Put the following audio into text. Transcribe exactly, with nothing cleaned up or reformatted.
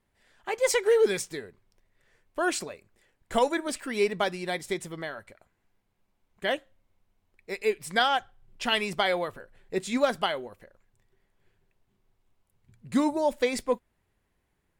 I disagree with this dude. Firstly, COVID was created by the United States of America. Okay? It, it's not Chinese biowarfare. It's U S biowarfare. Google, Facebook,